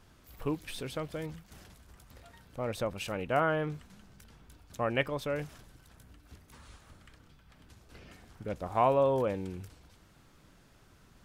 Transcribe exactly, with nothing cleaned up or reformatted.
poops or something. Found herself a shiny dime. Or a nickel, sorry. We got the hollow and